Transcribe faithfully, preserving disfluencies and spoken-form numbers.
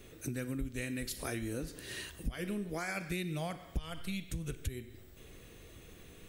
and they're going to be there next five years. Why don't? Why are they not party to the trade?